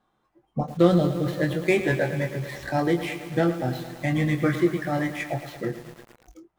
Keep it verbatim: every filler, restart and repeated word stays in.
MacDonald was educated at Methodist College, Belfast and University College, Oxford.